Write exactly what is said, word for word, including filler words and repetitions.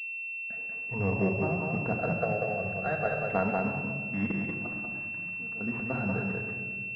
In Europa wird der Anbau von Eiweißpflanzen wie Licht behandelt.